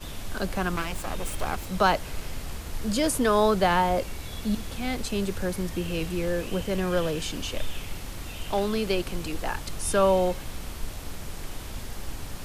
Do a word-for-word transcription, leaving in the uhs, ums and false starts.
uh, kind of my side of stuff. But just know that you can't change a person's behavior within a relationship. Only they can do that. So